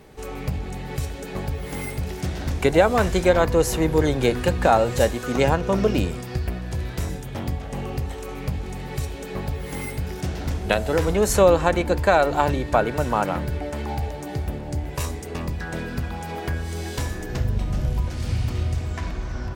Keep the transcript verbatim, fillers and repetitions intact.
Kediaman tiga ratus ribu ringgit kekal jadi pilihan pembeli. Dan turut menyusul hadi kekal ahli Parlimen Marang.